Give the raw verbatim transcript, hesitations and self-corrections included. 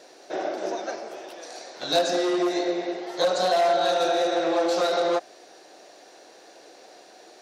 التي ارتلى